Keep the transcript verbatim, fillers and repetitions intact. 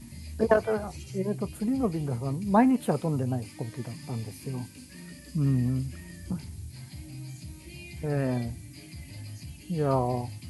いや、ただえっと、次の便が毎日は飛んでない飛行機だったんですよ。うん。ええいやー